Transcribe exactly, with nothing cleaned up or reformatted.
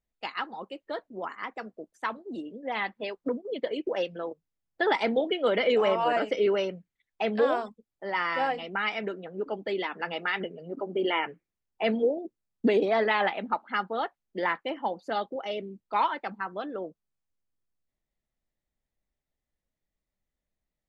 cả mọi cái kết quả trong cuộc sống diễn ra theo đúng như cái ý của em luôn. Tức là em muốn cái người đó yêu rồi. em, người đó sẽ yêu em. Em muốn ờ. là Trời. ngày mai em được nhận vô công ty làm, là ngày mai em được nhận vô công ty làm. Em muốn bịa ra là em học Harvard, là cái hồ sơ của em có ở trong Harvard luôn.